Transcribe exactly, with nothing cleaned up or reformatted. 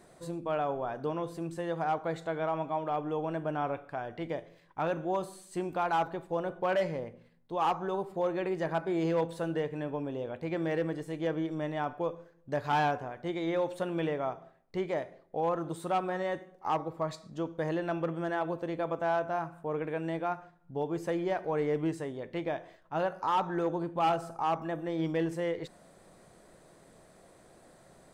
SIM पड़ा हुआ है, दोनों सिम से जो है आपका इंस्टाग्राम अकाउंट आप लोगों ने बना रखा है, ठीक है। अगर वो सिम कार्ड आपके फ़ोन में पड़े हैं तो आप लोगों को फॉरगेट की जगह पे यही ऑप्शन देखने को मिलेगा, ठीक है। मेरे में जैसे कि अभी मैंने आपको दिखाया था, ठीक है, ये ऑप्शन मिलेगा, ठीक है। और दूसरा मैंने आपको फर्स्ट जो पहले नंबर पे मैंने आपको तरीका बताया था फॉरगेट करने का, वो भी सही है और ये भी सही है, ठीक है। अगर आप लोगों के पास आपने अपने ईमेल से